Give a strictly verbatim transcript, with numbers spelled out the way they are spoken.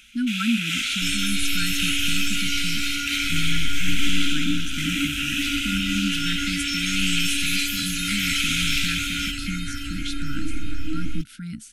No wonder that Shamhai's spies had failed to detect the man that Clayton's brain was then effort, the man whose reckless daring and distasteful enjoyment had captured the keenest French spies, both in France